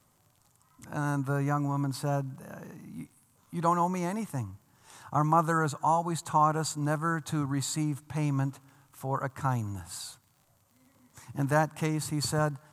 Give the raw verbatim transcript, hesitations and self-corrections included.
And the young woman said, you don't owe me anything. Our mother has always taught us never to receive payment for a kindness. In that case, he said,